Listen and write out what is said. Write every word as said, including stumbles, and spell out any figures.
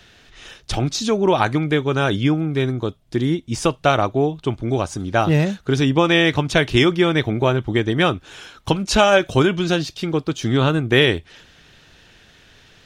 정치적으로 악용되거나 이용되는 것들이 있었다라고 좀 본 것 같습니다. 예. 그래서 이번에 검찰개혁위원회 공고안을 보게 되면 검찰권을 분산시킨 것도 중요하는데